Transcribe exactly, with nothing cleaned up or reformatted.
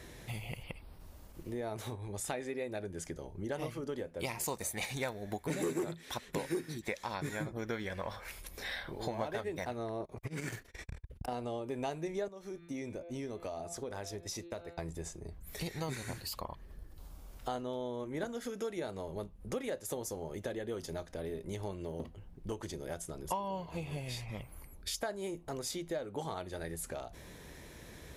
で、あの、まあ、サイゼリアになるんですけど、ミラノ風ドリアってある、はい、いや、そうですね。いや、もう僕も今、パッと聞いて、ああ、ミラノ風ドリアの、ほんまかみたいな。あの、あの、で、なんでミラノ風って言うんだ、言うのか、そこで初めて知ったって感じですね。え、なんでなんですか？あの、ミラノ風ドリアの、まあ、ドリアってそもそもイタリア料理じゃなくて、あれ、日本の独自のやつなんですけど。ああ、はいはいはい。下に、あの、敷いてあるご飯あるじゃないですか。